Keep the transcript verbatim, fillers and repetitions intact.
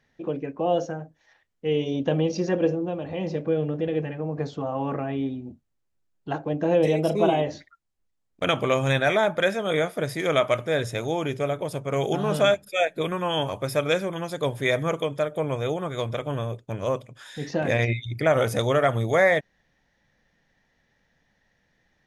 cualquier cosa. Eh, y también si se presenta una emergencia, pues uno tiene que tener como que su ahorro ahí. Las cuentas deberían Sí, dar para sí. eso. Bueno, por lo general la empresa me había ofrecido la parte del seguro y toda la cosa, pero uno sabe, Ajá, sabe que uno no, a pesar de eso, uno no se confía. Es mejor contar con los de uno que contar con los, con los otros. Y, exacto. ahí, y claro, el seguro era muy bueno.